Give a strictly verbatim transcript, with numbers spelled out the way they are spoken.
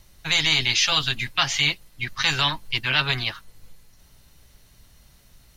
Révéler les choses du passé, du présent et de l'avenir.